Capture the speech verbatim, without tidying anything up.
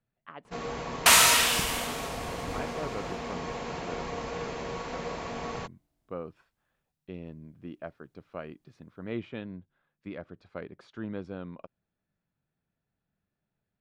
add some. I thought about this one both in the effort to fight disinformation, the effort to fight extremism.